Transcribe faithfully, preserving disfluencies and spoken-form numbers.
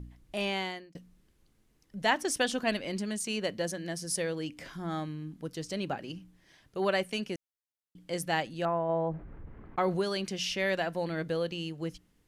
And that's a special kind of intimacy that doesn't necessarily come with just anybody. But what I think is, is that y'all are willing to share that vulnerability with